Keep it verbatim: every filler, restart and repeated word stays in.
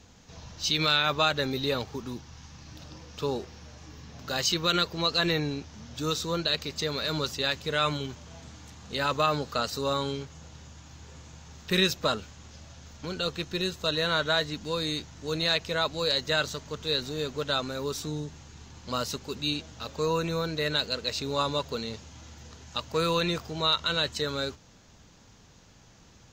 shi ma ya ba da miliyan hudu. To gashi bana kuma kanin Josu wanda ake ce ma Amos ya kira mu ya ba mu kasuwan principal. Mun dauki principal yana daji boye, wani ya kira boye a jihar Sokoto ya zo ya gwada mai wasu masu kuɗi. Akwai wani wanda yana ƙarƙashin Wamako ne, akwai wani kuma ana ce mai